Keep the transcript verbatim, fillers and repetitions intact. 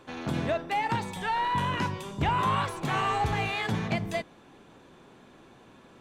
You better stop your stalling. It's a